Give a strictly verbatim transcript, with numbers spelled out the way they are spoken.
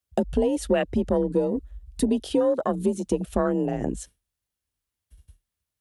a place where people go to be cured of visiting foreign lands.